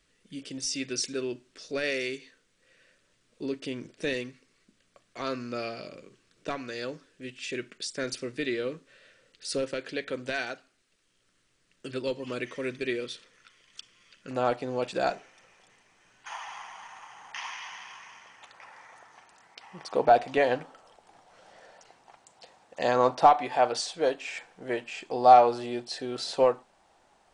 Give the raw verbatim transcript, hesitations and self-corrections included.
you can see this little play looking thing on the thumbnail, which stands for video. So if I click on that, it will open my recorded videos, and now I can watch that. Let's go back again, and on top you have a switch which allows you to sort